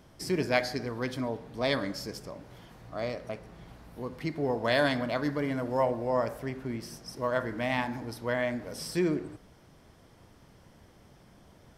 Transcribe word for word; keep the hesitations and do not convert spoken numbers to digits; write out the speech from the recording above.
The suit is actually the original layering system, right? Like what people were wearing when everybody in the world wore a three-piece, or every man was wearing a suit.